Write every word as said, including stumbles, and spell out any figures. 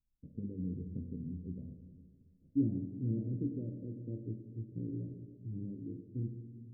when they know there's something is off. Yeah, yeah, I think that, that stuff is, is so, uh, I love it.